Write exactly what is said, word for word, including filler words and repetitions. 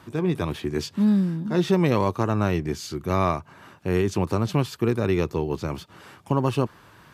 ために楽しいです、うん、会社名はわからないですが、えー、いつも楽しませてくれてありがとうございます。この場所は